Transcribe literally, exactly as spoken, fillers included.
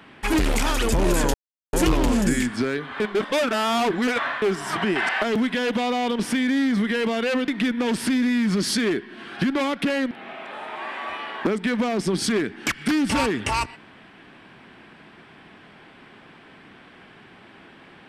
Hold on. Hold on, D J. Now, we this bitch. Hey, we gave out all them C Ds. We gave out everything. Getting no C Ds or shit. You know I came. Let's give out some shit. D J.